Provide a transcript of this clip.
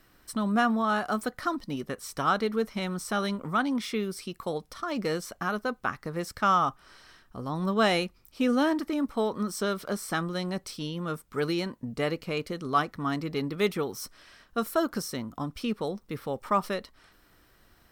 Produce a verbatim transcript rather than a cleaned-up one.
personal memoir of the company that started with him selling running shoes he called Tigers out of the back of his car. Along the way, he learned the importance of assembling a team of brilliant, dedicated, like-minded individuals, of focusing on people before profit,